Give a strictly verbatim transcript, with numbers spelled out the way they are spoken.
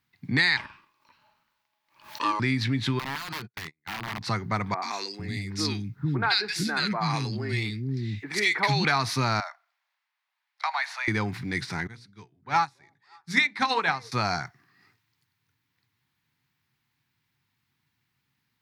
Now, leads me to another thing I want to talk about about Halloween too. Well, not this is not about Halloween. It's getting cold outside. I might say that one for next time. That's a good one. But I say it. It's getting cold outside.